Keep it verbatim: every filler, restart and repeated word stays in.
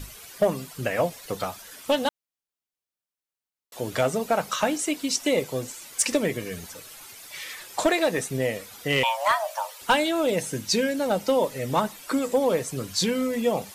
本だよとか、これな、こう画像から解析して、こう突き止めてくれるんですよ。これがですね、えー、なんと アイオーエスじゅうなな と、えー、MacOS のじゅうよん